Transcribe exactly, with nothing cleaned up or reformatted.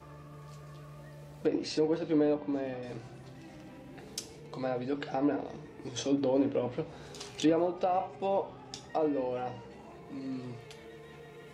Benissimo, questa più o meno come, come la videocamera, in soldoni proprio. Giriamo il tappo. Allora, mm,